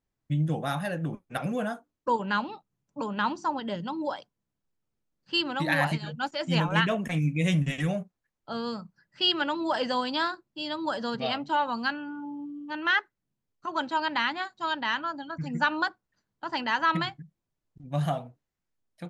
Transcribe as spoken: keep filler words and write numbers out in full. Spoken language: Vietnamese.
Mình đổ vào hay là đổ nóng luôn á? Đổ nóng, đổ nóng xong rồi để nó nguội. Khi mà nó Thì à nguội thì nó, nó sẽ thì nó dẻo mới lại. đông thành cái hình đấy đúng không? Ừ, khi mà nó nguội rồi nhá, khi nó nguội rồi thì em Vâng. cho vào ngăn ngăn mát. Không cần cho ngăn đá nhá, cho ngăn đá nó nó thành dăm mất. Nó thành đá dăm ấy. Vâng.